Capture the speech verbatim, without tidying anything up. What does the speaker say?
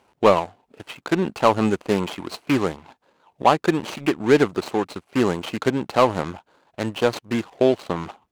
Well, if she couldn't tell him the things she was feeling, why couldn't she get rid of the sorts of feelings she couldn't tell him, and just be wholesome?